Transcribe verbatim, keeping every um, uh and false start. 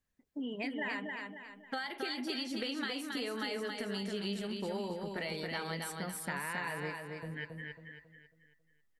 Sim, exato. Claro que ele dirige bem mais que eu, mas eu também dirijo um pouco para ele dar uma descansada.